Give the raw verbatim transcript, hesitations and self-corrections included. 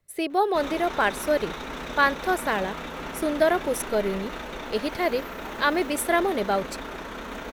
ଶିବମନ୍ଦିର ପାର୍ଶ୍ଵରେ ପାନ୍ଥଶାଳା, ସୁନ୍ଦର ପୁଷ୍କରିଣୀ, ଏହିଠାରେ ଆମେ ବିଶ୍ରାମ ନେବା ଉଚିତ ।